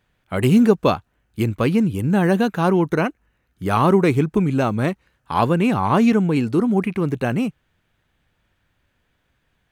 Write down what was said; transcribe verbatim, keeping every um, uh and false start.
அடேங்கப்பா! என் பையன் என்ன அழகா கார் ஓட்டுறான்! யாரோட ஹெல்ப்பும் இல்லாம அவனே ஆயிரம் மைல் தூரம் ஓட்டிட்டு வந்துட்டானே!